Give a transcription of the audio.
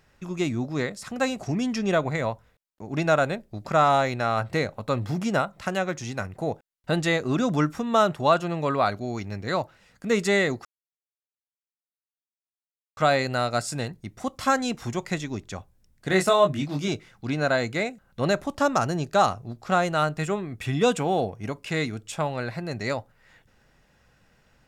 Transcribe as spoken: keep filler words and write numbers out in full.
미국의 요구에 상당히 고민 중이라고 해요. 우리나라는 우크라이나한테 어떤 무기나 탄약을 주진 않고 현재 의료 물품만 도와주는 걸로 알고 있는데요. 근데 이제 우크라이나가 쓰는 이 포탄이 부족해지고 있죠. 그래서 미국이 우리나라에게 너네 포탄 많으니까 우크라이나한테 좀 빌려줘 이렇게 요청을 했는데요.